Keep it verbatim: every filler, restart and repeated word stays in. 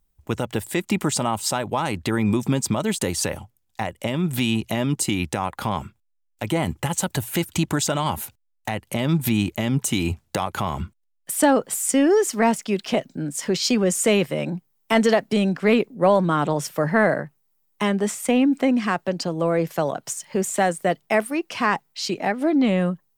with up to fifty percent off site-wide during Movement's Mother's Day sale at M V M T dot com. Again, that's up to fifty percent off at M V M T dot com. So Sue's rescued kittens, who she was saving, ended up being great role models for her. And the same thing happened to Lori Phillips, who says that every cat she ever knew